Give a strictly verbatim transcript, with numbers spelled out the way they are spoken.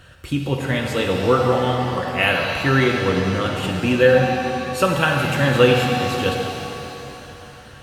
People translate a word wrong or add a period where none should be there. Sometimes the translation is just